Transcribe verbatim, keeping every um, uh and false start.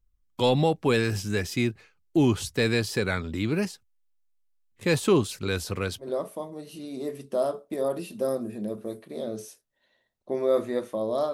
¿Cómo puedes decir, ustedes serán libres? Jesús les respondió. Melhor forma de evitar piores danos, né, para a criança. Como eu havia falado,